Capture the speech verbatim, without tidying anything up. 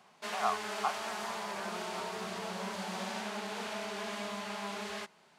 Now, I